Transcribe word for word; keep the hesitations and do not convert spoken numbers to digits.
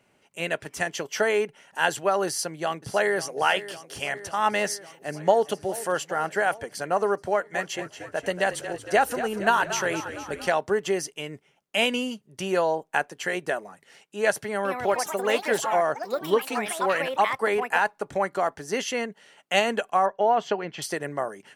in a potential trade, as well as some young players like Cam Thomas and multiple first-round draft picks. Another report mentioned that the Nets will definitely not trade Mikal Bridges in any deal at the trade deadline. E S P N reports the Lakers are looking for an upgrade at the point guard position and are also interested in Murray.